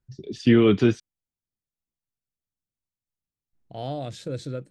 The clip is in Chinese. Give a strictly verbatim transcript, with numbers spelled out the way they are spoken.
希望这哦，是的，是的，